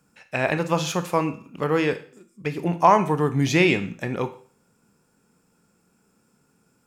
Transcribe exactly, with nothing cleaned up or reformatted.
Uh, en dat was een soort van, waardoor je een beetje omarmd wordt door het museum. En ook